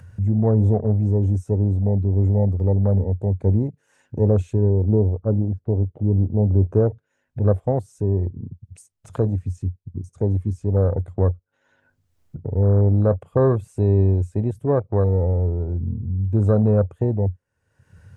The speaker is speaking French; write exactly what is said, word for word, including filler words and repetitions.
Du moins, ils ont envisagé sérieusement de rejoindre l'Allemagne en tant qu'allié et lâcher leur allié historique qui est l'Angleterre. Et la France, c'est c'est très difficile. C'est très difficile à, à croire. Euh, la preuve, c'est c'est l'histoire, quoi. Euh, Des années après, donc